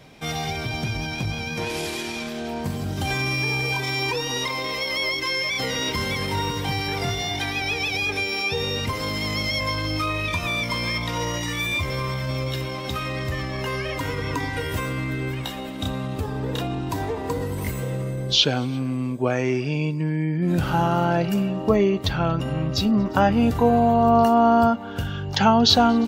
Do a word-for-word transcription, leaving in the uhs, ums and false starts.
身为女孩，未曾经爱过，朝上